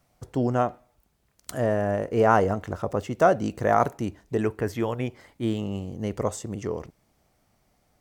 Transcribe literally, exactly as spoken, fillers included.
fortuna eh, e hai anche la capacità di crearti delle occasioni in, nei prossimi giorni.